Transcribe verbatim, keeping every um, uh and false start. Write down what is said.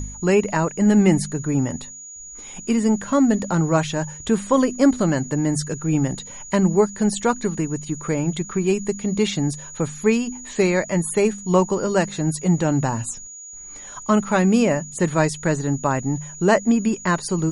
laid out in the Minsk Agreement. It is incumbent on Russia to fully implement the Minsk Agreement and work constructively with Ukraine to create the conditions for free, fair, and safe local elections in Donbass. On Crimea, said Vice President Biden, let me be absolute